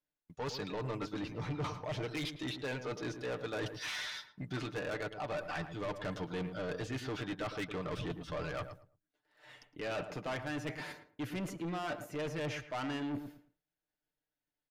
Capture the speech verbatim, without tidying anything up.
Boss in London, das will ich nur noch mal richtig stellen, sonst ist der vielleicht ein bisschen verärgert. Aber nein, überhaupt kein Problem. Es ist so für die Dachregion auf jeden Fall, ja. Ja, total. Ich finde es immer sehr, sehr spannend,